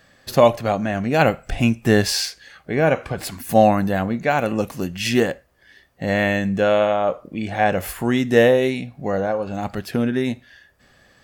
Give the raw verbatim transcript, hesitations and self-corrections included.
talked about, man, we got to paint this. We got to put some flooring down. We got to look legit. And uh, we had a free day where that was an opportunity.